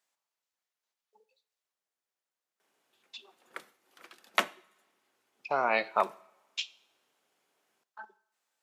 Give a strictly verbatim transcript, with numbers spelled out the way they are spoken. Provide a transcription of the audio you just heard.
ใช่ครับ